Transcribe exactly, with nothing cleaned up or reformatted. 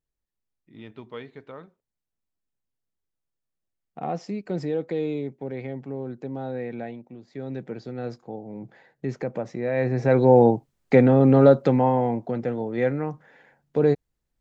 ¿Y en tu país qué tal? Ah, sí, considero que, por ejemplo, el tema de la inclusión de personas con discapacidades es algo que no, no lo ha tomado en cuenta el gobierno.